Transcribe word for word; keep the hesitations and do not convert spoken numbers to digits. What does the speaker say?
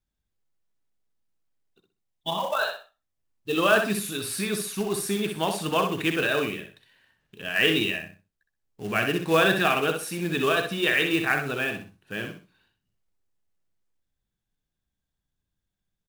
ما هو دلوقتي الص- الصي- السوق الصيني في مصر برضو كبر قوي يعني، عالي يعني. وبعدين كواليتي العربيات الصيني دلوقتي عليت عن زمان، فاهم؟